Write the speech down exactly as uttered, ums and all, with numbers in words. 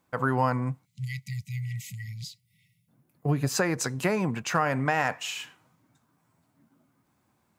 everyone write their thing on freeze. We could say it's a game to try and match